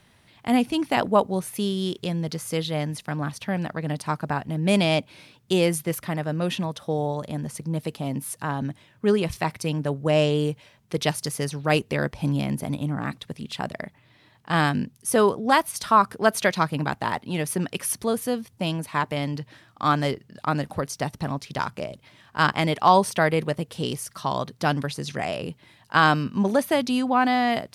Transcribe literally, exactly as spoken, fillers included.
And I think that what we'll see in the decisions from last term that we're going to talk about in a minute is this kind of emotional toll and the significance um, really affecting the way the justices write their opinions and interact with each other. Um, so let's talk. Let's start talking about that. You know, some explosive things happened on the on the court's death penalty docket, uh, and it all started with a case called Dunn versus Ray. Um, Melissa, do you want to